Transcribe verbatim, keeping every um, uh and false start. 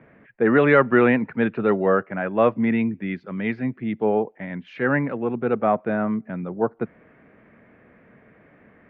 They really are brilliant and committed to their work, and I love meeting these amazing people and sharing a little bit about them and the work that